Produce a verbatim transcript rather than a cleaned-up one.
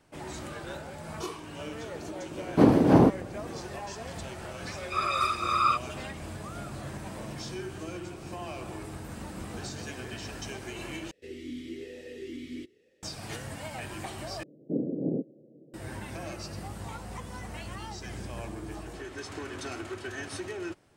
At this point in time, to put your hands together.